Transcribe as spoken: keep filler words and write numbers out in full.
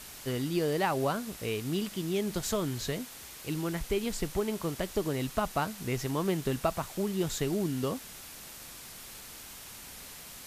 del lío del agua, eh, mil quinientos once, el monasterio se pone en contacto con el Papa de ese momento, el Papa Julio segundo,